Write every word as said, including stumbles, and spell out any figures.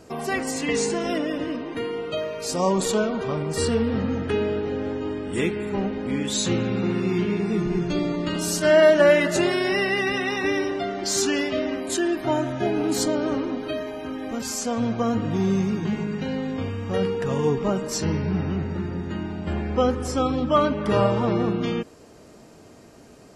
即使星受傷行星，亦復如是。舍利子是諸法空相，不生不滅，不垢不淨，不增不減。